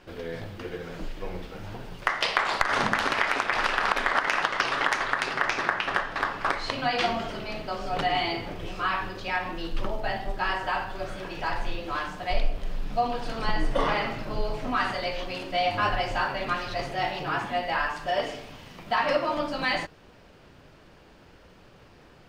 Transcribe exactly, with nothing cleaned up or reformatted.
delle, delle promozioni. Și noi vă mulțumim, domnule primar Lucian Micu, pentru că ați dat curs invitației noastre. Vă mulțumesc pentru frumoasele cuvinte adresate manifestării noastre de astăzi. Dar eu vă mulțumesc